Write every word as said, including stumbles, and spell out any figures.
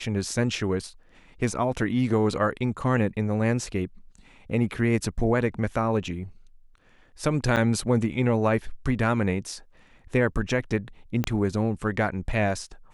is sensuous. His alter egos are incarnate in the landscape, and he creates a poetic mythology. Sometimes, when the inner life predominates, they are projected into his own forgotten past,